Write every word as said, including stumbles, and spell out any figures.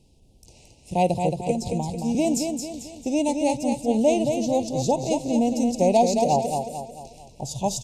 Vrijdag wordt bekendgemaakt wie wint. De winnaar krijgt een volledig verzorgd Z A P-evenement in tweeduizend elf. Als gast